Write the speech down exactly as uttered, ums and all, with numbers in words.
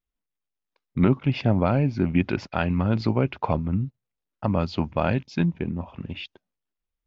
Möglicherweise wird es einmal soweit kommen, aber so weit sind wir noch nicht.